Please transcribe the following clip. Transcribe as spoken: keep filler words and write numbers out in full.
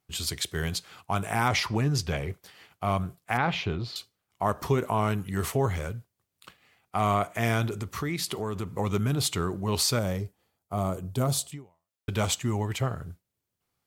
religious experience. On Ash Wednesday, um, ashes are put on your forehead, uh, and the priest or the or the minister will say, uh, "Dust you are, the dust you will return."